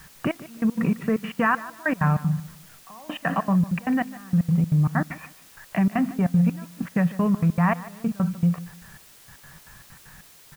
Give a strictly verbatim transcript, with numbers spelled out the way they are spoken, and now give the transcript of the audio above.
Dit e-book is speciaal voor jou. Als je al een bekende naam bent in je markt en mensen jou zien succesvol, maar jij weet dat niet.